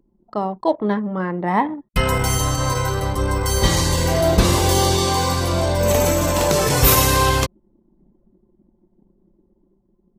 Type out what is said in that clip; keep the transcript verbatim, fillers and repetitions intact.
có cục nàng màn ra.